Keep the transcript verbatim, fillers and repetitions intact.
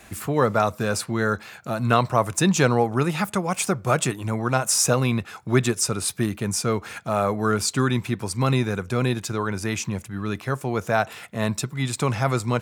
before about this, where uh, nonprofits in general really have to watch their budget. You know, we're not selling widgets, so to speak. And so uh, we're stewarding people's money that have donated to the organization. You have to be really careful with that. And typically you just don't have as much